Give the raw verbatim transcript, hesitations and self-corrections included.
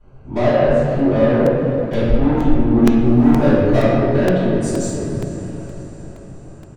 MySQL and move to move a copy management system.